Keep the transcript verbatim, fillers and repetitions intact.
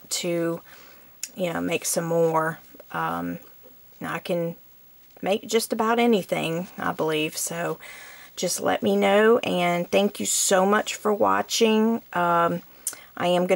to, you know, make some more. Um, I can make just about anything, I believe, so just let me know, and thank you so much for watching. Um, I am going